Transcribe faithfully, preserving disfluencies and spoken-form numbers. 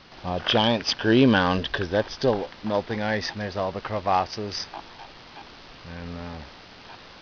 uh, giant scree mound, because that's still melting ice, and there's all the crevasses. And uh,